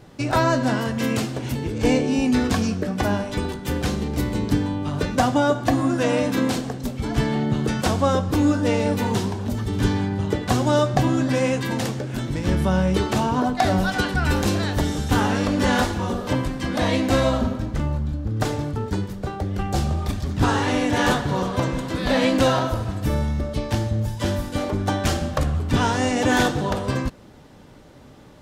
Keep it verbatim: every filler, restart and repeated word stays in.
Alani e inu I kamai Palawa pulehu Palawa pulehu Palawa pulehu Me vai paka Pineapple mango Pineapple mango Pineapple